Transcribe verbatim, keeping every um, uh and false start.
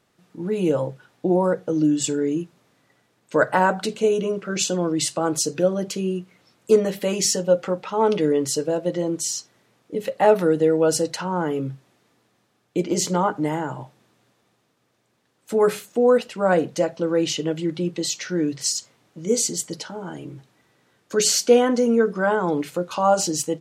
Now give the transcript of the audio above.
real or illusory, for abdicating personal responsibility in the face of a preponderance of evidence, if ever there was a time. It is not now. For forthright declaration of your deepest truths, this is the time. For standing your ground for causes that